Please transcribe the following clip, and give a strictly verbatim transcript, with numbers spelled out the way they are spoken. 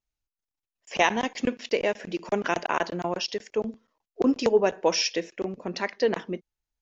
Ferner knüpfte er für die Konrad-Adenauer-Stiftung und die Robert-Bosch-Stiftung Kontakte nach Mitteleuropa.